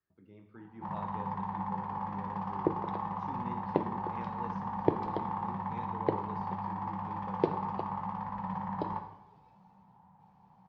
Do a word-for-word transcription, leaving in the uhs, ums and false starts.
a game preview podcast that people will be able to tune into and listen to weekly and or listen to weekly. But